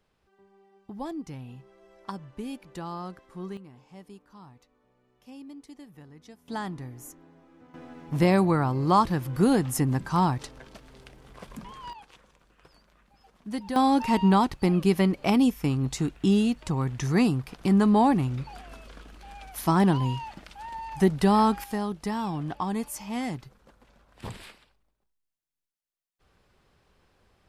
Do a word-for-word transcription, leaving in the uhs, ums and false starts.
One day, a big dog pulling a heavy cart came into the village of Flanders. There were a lot of goods in the cart. The dog had not been given anything to eat or drink in the morning. Finally, the dog fell down on its head.